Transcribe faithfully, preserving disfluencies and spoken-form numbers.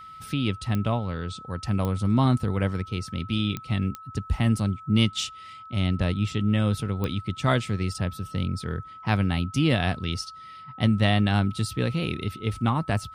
fee of ten dollars or ten dollars a month or whatever the case may be. It can it depends on your niche, and uh, you should know sort of what you could charge for these types of things, or have an idea at least. And then um, just be like, hey, if if not, that's